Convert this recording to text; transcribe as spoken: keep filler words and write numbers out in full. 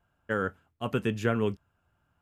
up at the general